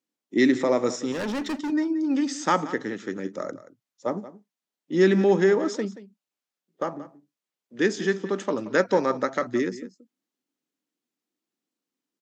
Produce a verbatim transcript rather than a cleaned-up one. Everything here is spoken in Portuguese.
ele falava assim, a gente aqui nem ninguém sabe o que, é que a gente fez na Itália, sabe? E ele morreu assim, sabe? Desse jeito que eu tô te falando, detonado da cabeça.